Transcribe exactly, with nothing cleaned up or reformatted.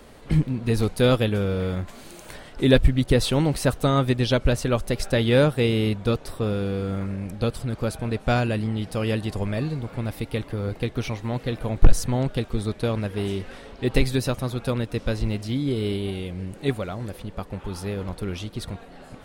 des auteurs et, le, et la publication. Donc certains avaient déjà placé leur texte ailleurs et d'autres, euh, d'autres ne correspondaient pas à la ligne éditoriale d'Hydromel. Donc on a fait quelques, quelques changements, quelques remplacements, quelques auteurs n'avaient... Les textes de certains auteurs n'étaient pas inédits et, et voilà, on a fini par composer l'anthologie qui se comp-